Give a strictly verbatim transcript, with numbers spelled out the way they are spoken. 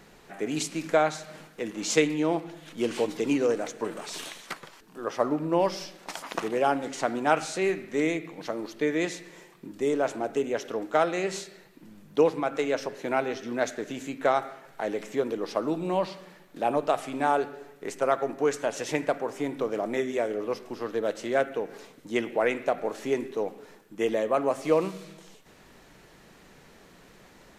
características, el diseño y el contenido de las pruebas. Los alumnos deberán examinarse de, como saben ustedes, de las materias troncales, dos materias opcionales y una específica a elección de los alumnos. La nota final estará compuesta al sesenta por ciento de la media de los dos cursos de bachillerato y el cuarenta por ciento de la evaluación.